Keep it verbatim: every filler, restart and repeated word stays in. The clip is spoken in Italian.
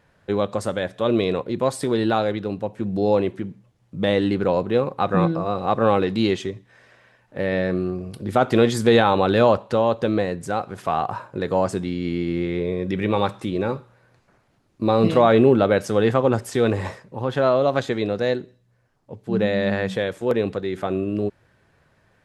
di qualcosa aperto, almeno i posti quelli là, capito, un po' più buoni, più belli proprio, aprono, Mm. eh, aprono alle dieci. Ehm, difatti noi ci svegliamo alle otto, otto e mezza per fare le cose di, di prima mattina, ma non Sì. trovavi nulla, perso, volevi fare colazione, o, ce la, o la facevi in hotel, oppure Mm. cioè, fuori non potevi fare nulla.